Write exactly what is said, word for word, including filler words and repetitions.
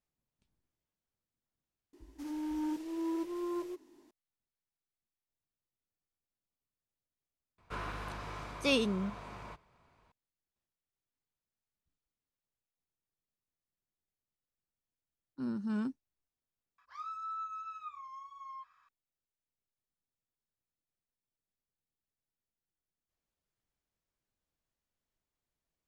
จริงอือฮึ